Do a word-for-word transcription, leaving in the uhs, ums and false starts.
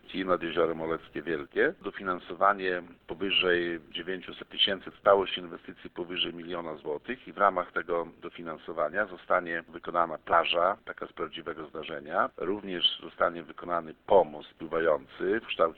Ci nad Jeziorem Oleckie Wielkie. Dofinansowanie powyżej dziewięćset tysięcy, całość inwestycji powyżej miliona złotych i w ramach tego dofinansowania zostanie wykonana plaża, taka z prawdziwego zdarzenia. Również zostanie wykonany pomost pływający w kształcie